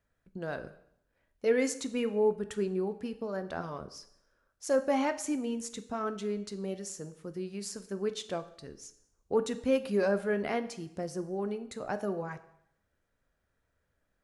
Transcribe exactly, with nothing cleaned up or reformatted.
No. There is to be war between your people and ours. So perhaps he means to pound you into medicine for the use of the witch doctors, or to peg you over an ant-heap as a warning to other white